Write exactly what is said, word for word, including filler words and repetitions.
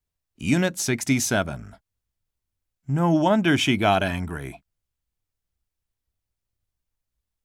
Unit sixty-seven. No wonder she got angry.